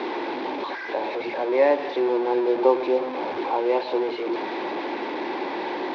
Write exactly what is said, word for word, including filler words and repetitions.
La Fiscalía del Tribunal de Tokio había solicitado